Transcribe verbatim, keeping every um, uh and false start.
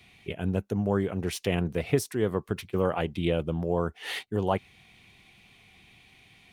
and that the more you understand the history of a particular idea, the more you're like